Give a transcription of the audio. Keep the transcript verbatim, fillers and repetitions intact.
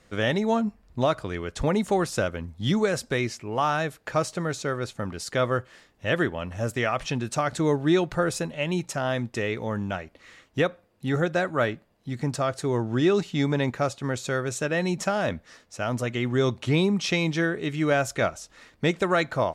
of anyone? Luckily, with twenty-four seven U S-based live customer service from Discover, everyone has the option to talk to a real person anytime, day or night. Yep, you heard that right. You can talk to a real human in customer service at any time. Sounds like a real game changer if you ask us. Make the right call.